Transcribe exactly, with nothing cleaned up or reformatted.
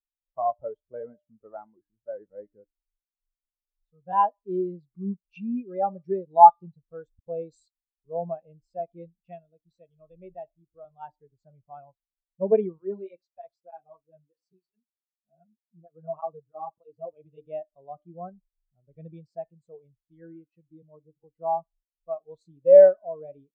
far post clearance from Varane, which was very, very good. So that is Group G. Real Madrid locked into first place. Roma in second. Chandler, like you said, you know, they made that deep run last year at the semifinals. Nobody really expects that of them this season. Um, you never know how the draw plays out. Maybe they get a lucky one. Um, they're going to be in second, so in theory it should be a more difficult draw. But we'll see. They're already